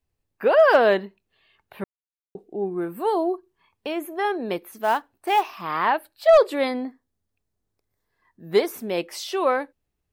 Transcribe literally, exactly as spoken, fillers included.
Good! Pru u'revu is the mitzvah to have children. This makes sure